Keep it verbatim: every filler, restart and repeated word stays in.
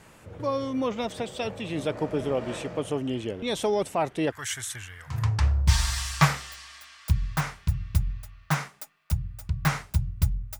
Bo można w cały tydzień zakupy zrobić, po co w niedzielę. Nie są otwarte, jakoś wszyscy żyją.